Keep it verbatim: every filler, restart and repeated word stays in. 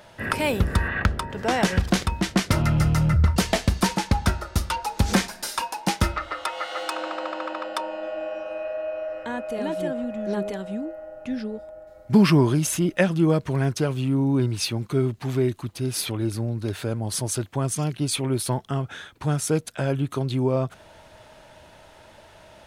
Okej, då börjar vi. L'interview du, l'interview du jour. Bonjour, ici R D O A pour l'interview, émission que vous pouvez écouter sur les ondes F M en cent sept point cinq et sur le cent un point sept à Lucandiwa.